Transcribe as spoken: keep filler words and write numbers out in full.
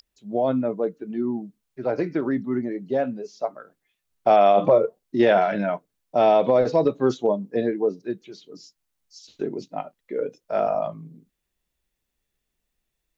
it's one of like the new, because I think they're rebooting it again this summer. Uh, but yeah, I know. Uh, but I saw the first one and it was it just was it was not good. Um,